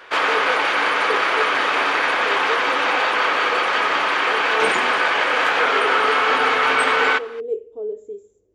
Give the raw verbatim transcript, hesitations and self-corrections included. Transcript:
Formulate policies.